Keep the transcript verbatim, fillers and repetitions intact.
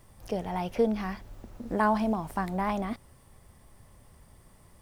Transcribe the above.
เกิดอะไรขึ้นคะเล่าให้หมอฟังได้นะ